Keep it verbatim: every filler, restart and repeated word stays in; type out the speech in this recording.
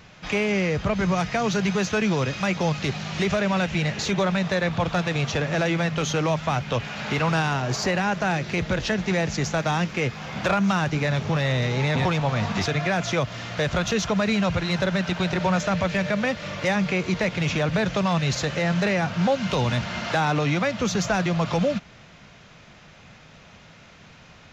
che proprio a causa di questo rigore, ma i conti li faremo alla fine. Sicuramente era importante vincere e la Juventus lo ha fatto in una serata che per certi versi è stata anche drammatica in, alcune, in alcuni momenti. Ringrazio eh, Francesco Marino per gli interventi qui in tribuna stampa a fianco a me e anche i tecnici Alberto Nonis e Andrea Montone dallo Juventus Stadium. Comunque